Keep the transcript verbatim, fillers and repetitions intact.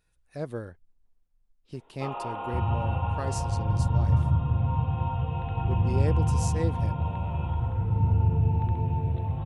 Ever, he came to a great moral crisis in his life, would be able to save him.